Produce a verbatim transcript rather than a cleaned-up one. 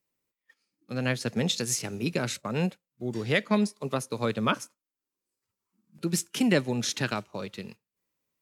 Und dann habe ich gesagt, Mensch, das ist ja mega spannend, wo du herkommst und was du heute machst. Du bist Kinderwunschtherapeutin.